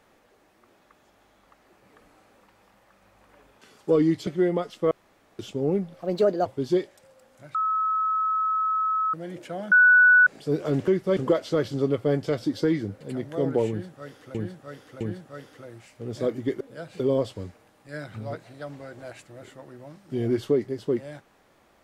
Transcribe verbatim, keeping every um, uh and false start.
Well, you thank you very much for this morning. I've enjoyed the lot. Visit. Many times. So, and congratulations on a fantastic season. And you've gone by with. Very pleased, very pleased, very pleased. And let's yeah. hope you get the, yes. the last one. Yeah, like the Young Bird National, that's what we want. Yeah, this week, next week. Yeah.